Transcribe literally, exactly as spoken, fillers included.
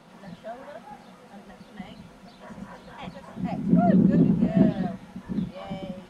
Left shoulder and left leg. X, X. Good, good girl. Yay.